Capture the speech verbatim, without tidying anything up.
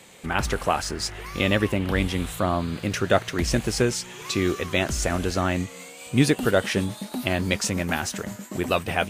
masterclasses in everything ranging from introductory synthesis to advanced sound design, music production, and mixing and mastering. We'd love to have you